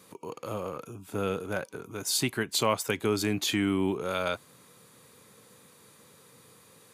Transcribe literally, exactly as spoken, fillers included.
uh, the that the secret sauce that goes into uh,